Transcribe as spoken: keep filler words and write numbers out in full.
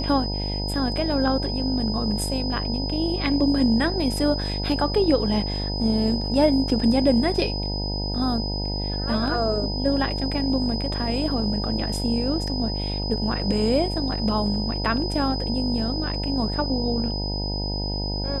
thôi. Xong rồi cái lâu lâu tự nhiên mình ngồi mình xem lại những cái album hình đó. Ngày xưa hay có cái vụ là uh, gia đình chụp hình gia đình đó chị. uh, Đó, ờ. lưu lại trong cái album mà cái thấy hồi mình còn nhỏ xíu, xong rồi được ngoại bế, xong ngoại bồng, ngoại tắm cho, tự nhiên nhớ ngoại cái ngồi khóc hu hu luôn.